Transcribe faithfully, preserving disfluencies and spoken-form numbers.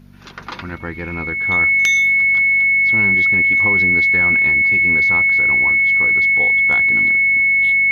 whenever I get another car. So I'm just going to keep hosing this down and taking this off because I don't want to destroy this bolt. Back in a minute.